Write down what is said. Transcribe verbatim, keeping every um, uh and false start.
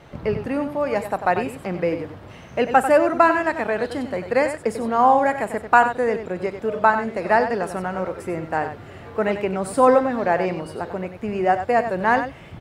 El triunfo y hasta París en Bello. El paseo urbano en la carrera ochenta y tres es una obra que hace parte del proyecto urbano integral de la zona noroccidental, con el que no solo mejoraremos la conectividad peatonal,